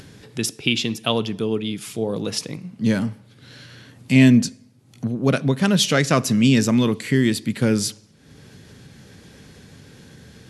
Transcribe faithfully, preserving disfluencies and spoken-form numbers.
this patient's eligibility for a listing. Yeah. And what what kind of strikes out to me is I'm a little curious because